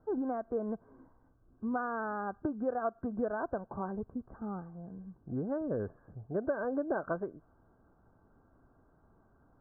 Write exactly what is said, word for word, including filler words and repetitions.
hindi natin ma-figure out, figure out ang quality time. Yes. Ganda, ang ganda. Kasi